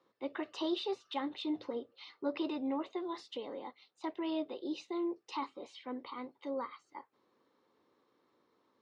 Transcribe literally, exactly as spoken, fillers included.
The Cretaceous Junction Plate, located north of Australia, separated the eastern Tethys from Panthalassa.